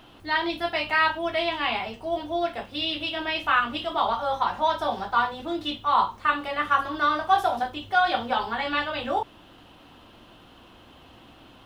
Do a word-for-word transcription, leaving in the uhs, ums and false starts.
แล้วนี่จะไปกล้าพูดได้ยังไงอ่ะไอ้กุ้งพูดกับพี่พี่ก็ไม่ฟังพี่ก็บอกว่าเออขอโทษส่งมาตอนนี้เพิ่งคิดออกทำกันนะคะน้องๆแล้วก็ส่งสติ๊กเกอร์หย่องๆอะไรมาก็ไม่รู้